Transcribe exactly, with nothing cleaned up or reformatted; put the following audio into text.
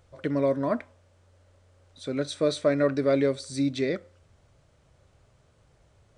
optimal or not. So let's first find out the value of zj.